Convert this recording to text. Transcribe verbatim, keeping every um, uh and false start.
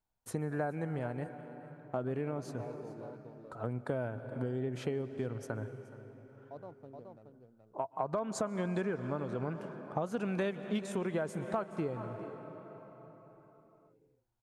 Sinirlendim yani. Haberin olsun. Kanka böyle bir şey yok diyorum sana. A- adamsam gönderiyorum lan o zaman. Hazırım de ilk soru gelsin tak diye.